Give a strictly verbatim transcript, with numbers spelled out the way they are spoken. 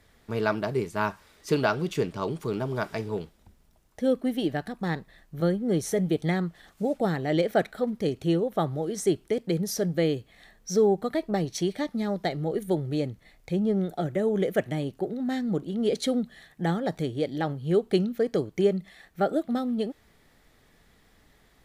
hai lăm đã đề ra, xứng đáng với truyền thống phường năm ngàn anh hùng. Thưa quý vị và các bạn, với người dân Việt Nam, ngũ quả là lễ vật không thể thiếu vào mỗi dịp Tết đến xuân về. Dù có cách bày trí khác nhau tại mỗi vùng miền, thế nhưng ở đâu lễ vật này cũng mang một ý nghĩa chung, đó là thể hiện lòng hiếu kính với tổ tiên và ước mong những